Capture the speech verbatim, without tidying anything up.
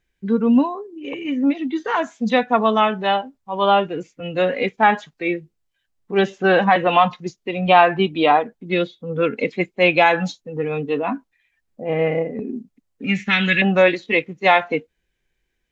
Durumu e, İzmir güzel, sıcak havalarda, havalar da ısındı. E, Selçuk'tayız. Burası her zaman turistlerin geldiği bir yer. Biliyorsundur, Efes'e gelmişsindir önceden. E, insanların böyle sürekli ziyaret